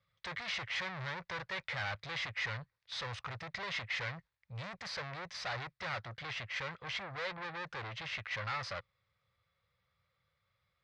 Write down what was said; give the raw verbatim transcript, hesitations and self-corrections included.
तें शिक्षण न्हय तर तें खेळांतलें शिक्षण, संस्कृतींतलें शिक्षण, गीत संगीत साहित्य हातूंतलें शिक्षण अशीं वेगवेगळे तरेचीं शिक्षणां आसात.